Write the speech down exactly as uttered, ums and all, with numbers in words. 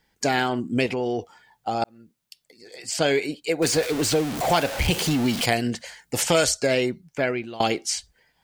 down, middle. Um, so it, it was a, it was a quite a picky weekend. The first day very light.